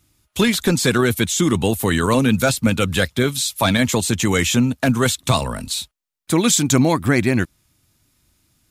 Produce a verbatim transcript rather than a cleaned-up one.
Please consider if it's suitable for your own investment objectives, financial situation, and risk tolerance. To listen to more great interviews,